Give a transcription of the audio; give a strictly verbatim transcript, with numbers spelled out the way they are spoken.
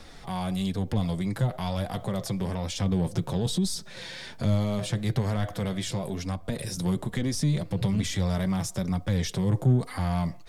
a nie je to úplná novinka, ale akorát som dohral Shadow of the Colossus. Uh, však je to hra, ktorá vyšla už na pé es dva kedysi a potom mm-hmm. vyšiel remaster na pé es štyri a